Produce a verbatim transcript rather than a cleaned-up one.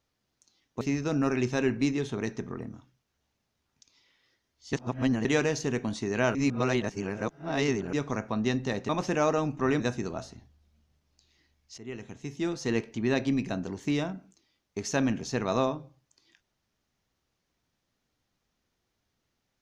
Pues he decidido no realizar el vídeo sobre este problema. Si en los años anteriores se reconsiderará el vídeos correspondientes a este. Vamos a hacer ahora un problema de ácido base. Sería el ejercicio Selectividad Química Andalucía, examen reserva dos.